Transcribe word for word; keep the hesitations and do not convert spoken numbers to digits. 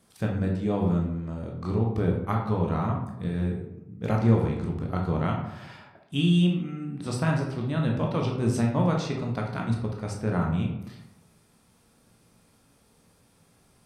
mediowym grupy Agora, radiowej grupy Agora i zostałem zatrudniony po to, żeby zajmować się kontaktami z podcasterami.